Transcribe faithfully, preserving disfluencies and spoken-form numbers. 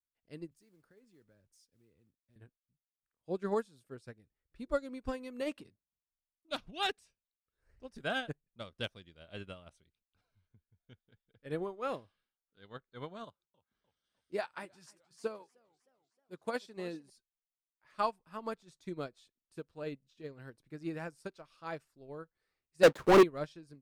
And it's even crazier bets. I mean, and, and hold your horses for a second. People are going to be playing him naked. No, what? Don't do that. No, definitely do that. I did that last week. And it went well. It worked. It went well. Yeah, I just so the question is how how much is too much to play Jalen Hurts because he has such a high floor. He's had twenty rushes in